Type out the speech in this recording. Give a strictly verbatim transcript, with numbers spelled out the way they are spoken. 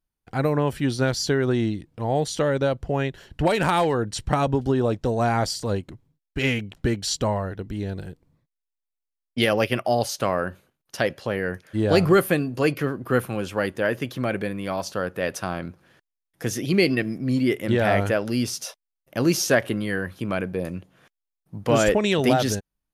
I don't know if he was necessarily an all-star at that point. Dwight Howard's probably like the last like big, big star to be in it. Yeah, like an all-star type player. Yeah. Blake Griffin, Blake Griffin was right there. I think he might have been in the all-star at that time because he made an immediate impact. Yeah. At least, at least second year he might have been. But it was twenty eleven. They just,